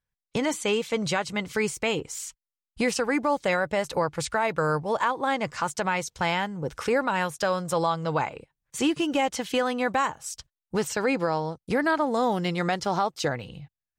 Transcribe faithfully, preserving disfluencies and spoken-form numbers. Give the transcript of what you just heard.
in a safe and judgment-free space. Your Cerebral therapist or prescriber will outline a customized plan with clear milestones along the way, so you can get to feeling your best. With Cerebral, you're not alone in your mental health journey.